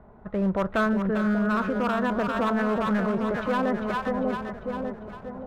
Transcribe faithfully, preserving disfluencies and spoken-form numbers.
Poate e important în situația persoanelor cu nevoi speciale.